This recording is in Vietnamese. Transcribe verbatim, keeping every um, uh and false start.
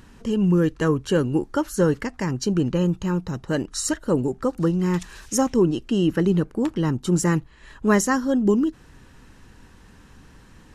Thêm mười tàu chở ngũ cốc rời các cảng trên Biển Đen theo thỏa thuận xuất khẩu ngũ cốc với Nga do Thổ Nhĩ Kỳ và Liên Hợp Quốc làm trung gian. Ngoài ra hơn bốn mươi